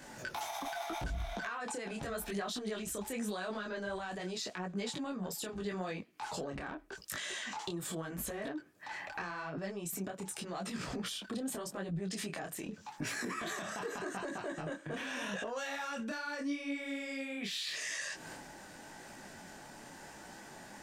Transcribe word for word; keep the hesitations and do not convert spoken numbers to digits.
Ahojte, vítam vás pri ďalšom dieli Socix s Leo, moje meno je Lea Daniš a dnešným môjim hosťom bude môj kolega, influencer a veľmi sympatický mladý muž. Budeme sa rozprávať o beautifikácii. Lea Daniš!